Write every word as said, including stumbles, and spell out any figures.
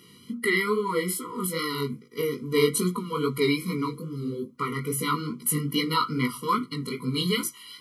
Creo eso, o sea, eh, de hecho es como lo que dije, ¿no? Como para que sea, se entienda mejor, entre comillas,